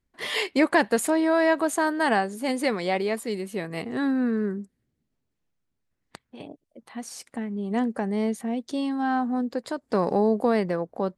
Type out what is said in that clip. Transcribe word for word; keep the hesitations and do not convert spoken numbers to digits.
よかった。そういう親御さんなら先生もやりやすいですよね。うん。えー確かになんかね、最近はほんとちょっと大声で怒っ